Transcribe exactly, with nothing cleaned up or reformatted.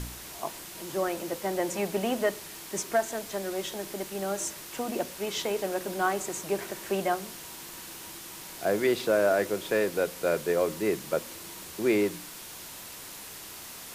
of enjoying independence. You believe that this present generation of Filipinos truly appreciate and recognize this gift of freedom? I wish uh, I could say that uh, they all did, but we